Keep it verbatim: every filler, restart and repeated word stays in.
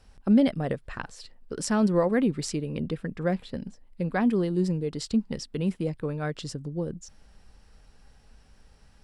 A minute might have passed, but the sounds were already receding in different directions, and gradually losing their distinctness beneath the echoing arches of the woods.